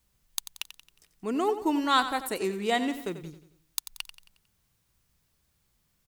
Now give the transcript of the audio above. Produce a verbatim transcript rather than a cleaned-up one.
Mununkum no akata ewia ne fa bi.